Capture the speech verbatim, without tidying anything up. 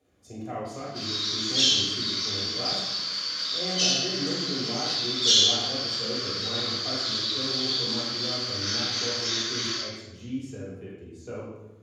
Sim, Kawasaki is presenting glass. And I did mention last week or the last episode that one of the customers still needs for Montreal from Maxwell Industries X G seven fifty. So